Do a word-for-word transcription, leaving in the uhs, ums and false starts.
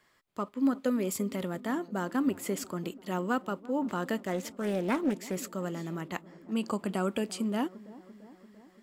పప్పు మొత్తం వేసిన తర్వాత బాగా మిక్స్ చేసుకోండి. రవ్వ పప్పు బాగా కలిసిపోయేలా మిక్స్ చేసుకోవాలన్నమాట. మీకు ఒక డౌట్ వచ్చిందా?